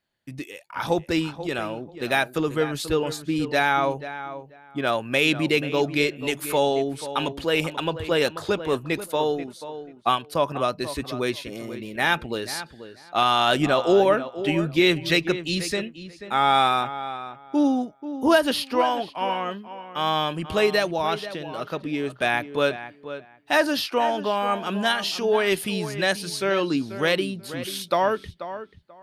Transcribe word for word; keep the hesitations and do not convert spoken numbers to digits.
I hope they, you know, they got Phillip Rivers still on speed dial. You know, maybe they can go get Nick Foles. I'm gonna play. I'm gonna play a clip of Nick Foles um, talking about this situation in Indianapolis. Uh, you know, or do you give Jacob Eason, uh, who who has a strong arm? Um, he played at Washington a couple years back, but has a strong arm. I'm not sure if he's necessarily ready to start.